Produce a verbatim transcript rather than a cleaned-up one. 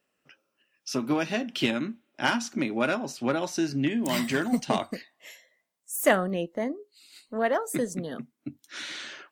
So go ahead, Kim. Ask me. What else? What else is new on Journal Talk? So, Nathan, what else is new?